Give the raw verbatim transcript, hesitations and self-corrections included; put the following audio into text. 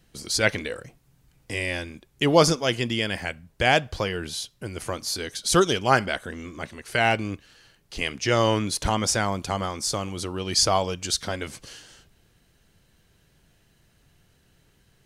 was the secondary. And it wasn't like Indiana had bad players in the front six. Certainly at linebacker, I mean, Micah McFadden, Cam Jones, Thomas Allen. Tom Allen's son was a really solid, just kind of